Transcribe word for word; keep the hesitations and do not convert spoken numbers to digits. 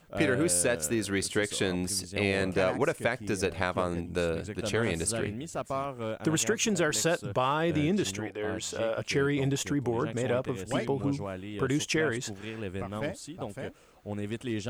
Peter, who sets these restrictions, and uh, what effect does it have on the, the cherry industry? The restrictions are set by the industry. There's uh, a cherry industry board made up of people who produce cherries.